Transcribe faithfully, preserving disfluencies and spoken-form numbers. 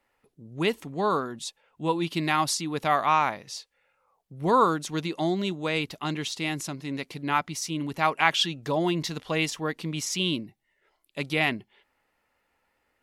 with words what we can now see with our eyes. Words were the only way to understand something that could not be seen without actually going to the place where it can be seen. Again,